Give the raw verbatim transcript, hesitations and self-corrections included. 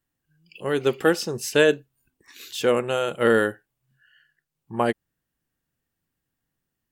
Or the person said Jonah or Mike.